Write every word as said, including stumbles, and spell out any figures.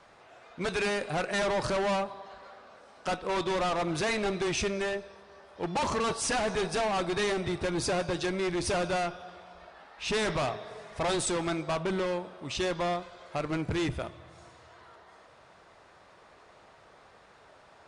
مدري هر ايرو خوا قد اودورا رمزينا بيشنه وبخرط سهدة زوعة قديم دي تم سهدة جميل وسهدة شيبة فرنسو من بابلو وشيبة هر من بريثا